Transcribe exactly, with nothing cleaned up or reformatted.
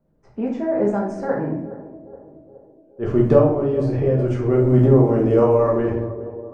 The future is uncertain. If we don't want to use the hands, which we do when we're in the O R, we